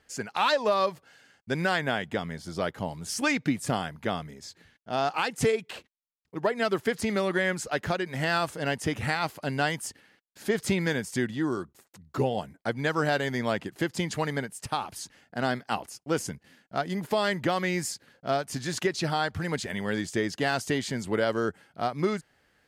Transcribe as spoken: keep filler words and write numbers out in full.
And I love the night-night gummies, as I call them, the sleepy time gummies. Uh, I take, right now they're fifteen milligrams. I cut it in half, and I take half a night. fifteen minutes, dude, you were gone. I've never had anything like it. fifteen, twenty minutes tops, and I'm out. Listen, uh, you can find gummies uh, to just get you high pretty much anywhere these days. Gas stations, whatever. Uh, mood